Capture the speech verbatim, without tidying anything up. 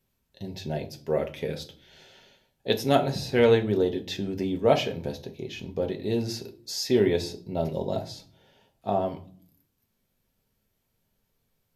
in tonight's broadcast. It's not necessarily related to the Russia investigation, but it is serious nonetheless. Um,